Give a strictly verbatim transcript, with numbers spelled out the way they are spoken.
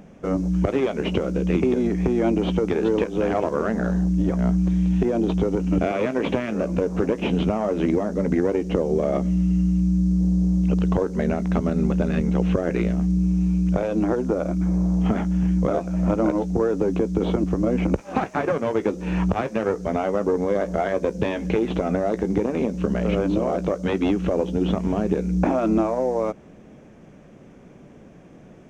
But he understood it. He he, he understood the realization. It's a hell of a ringer. Yeah. yeah. He understood it. Uh, I understand that the predictions now is that you aren't going to be ready till uh, that the court may not come in with anything till Friday. Huh? I hadn't heard that. Well, I, I don't know where they get this information. I, I don't know, because I've never, when I remember when we, I, I had that damn case down there, I couldn't get any information. Uh, so I thought maybe you fellows knew something I didn't. Uh, no. Uh